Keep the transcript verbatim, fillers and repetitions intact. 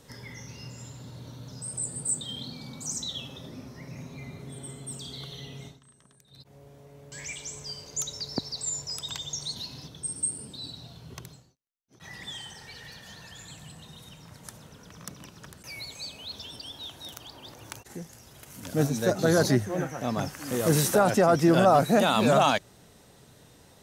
Men ze staat, daar gaat hij. Ja, maar. Ze staat hier, had hij omlaag, hè? Ja, omlaag.